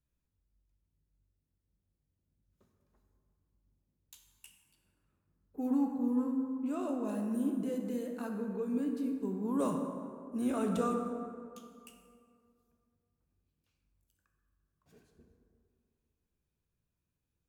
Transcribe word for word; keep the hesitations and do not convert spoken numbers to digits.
Kùrukùru yóò wà ní dédé agogo méjì òwúrọ̀ ní Ọjọ́rú.